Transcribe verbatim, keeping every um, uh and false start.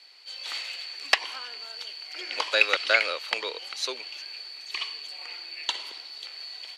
Một tay vợt đang ở phong độ sung.